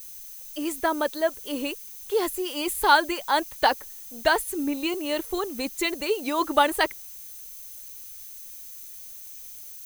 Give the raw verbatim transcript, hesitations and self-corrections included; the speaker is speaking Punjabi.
ਇਸ ਦਾ ਮਤਲਬ ਇਹ ਕੀ ਅਸੀਂ ਇਸ ਸਾਲ ਦੇ ਅੰਤ ਤੱਕ ਦਸ ਮਿਲੀਅਨ ਈਅਰਫੋਨ ਵੇਚਣ ਦੇ ਯੋਗ ਬਣ ਸਕ